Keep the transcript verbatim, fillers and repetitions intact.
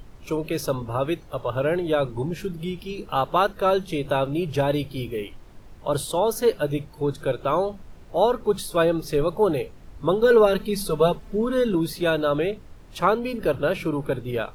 बच्चों के संभावित अपहरण या गुमशुदगी की आपातकाल चेतावनी जारी की गई और सौ से अधिक खोजकर्ताओं और कुछ स्वयंसेवकों ने मंगलवार की सुबह पूरे लुइसियाना में छानबीन करना शुरू कर दिया।